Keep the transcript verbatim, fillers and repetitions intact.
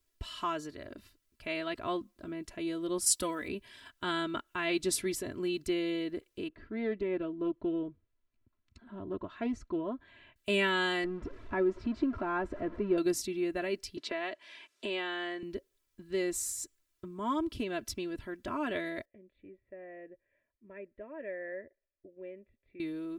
positive. Okay, like I'll, I'm going to tell you a little story. Um, I just recently did a career day at a local, uh, local high school, and I was teaching class at the yoga studio that I teach at, and this mom came up to me with her daughter, and she said, my daughter went to